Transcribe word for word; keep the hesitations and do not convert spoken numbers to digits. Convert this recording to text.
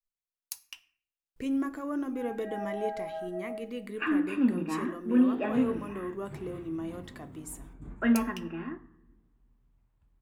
Piny ma kawuono biro bedo maliet ahinya gi digri pradek gi auchiel omiyo wakwayo mondo urwak lewni mayot kabisa. Hola Camila.